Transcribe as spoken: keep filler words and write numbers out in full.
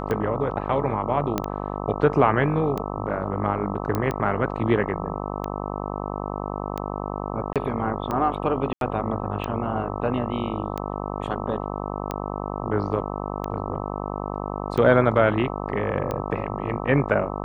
بيقعدوا يتحاوروا مع بعض و- وبتطلع منه ب- مع بكمية معلومات كبيرة جدا. اتفق معاك، بس انا هختار الفيديوهات عامة عشان انا التانية دي مش عجباني. بالظبط بالظبط. سؤال انا بقى ليك، آه، تحب إن- انت